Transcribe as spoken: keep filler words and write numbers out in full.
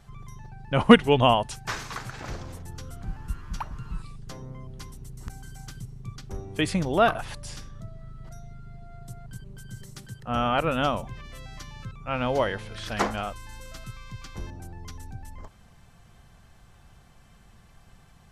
No, it will not. Facing left. Uh, I don't know. I don't know why you're saying that.